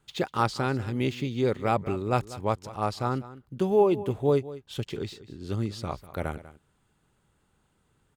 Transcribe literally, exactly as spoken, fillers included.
یہِ چھِ آسان ہمیشہِ یہِ رب لژھ وژھ آسان دۄہے دۄہے سۄ چھِ أسۍ زٕہٕنٛے صاف کران۔